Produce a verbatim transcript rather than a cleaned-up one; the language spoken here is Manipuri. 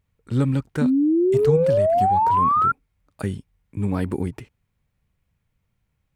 ꯂꯝꯂꯛꯇ ꯏꯇꯣꯝꯇ ꯂꯩꯕꯒꯤ ꯋꯥꯈꯜꯂꯣꯟ ꯑꯗꯨ ꯑꯩ ꯅꯨꯡꯉꯥꯏꯕ ꯑꯣꯏꯗꯦ꯫